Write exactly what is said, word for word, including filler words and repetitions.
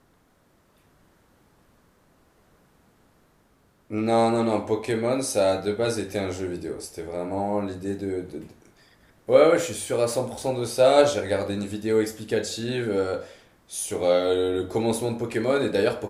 Non, non, non, Pokémon, ça a de base été un jeu vidéo. C'était vraiment l'idée de, de- de- Ouais, ouais, je suis sûr à cent pour cent de ça. J'ai regardé une vidéo explicative euh, sur euh, le commencement de Pokémon. Et d'ailleurs,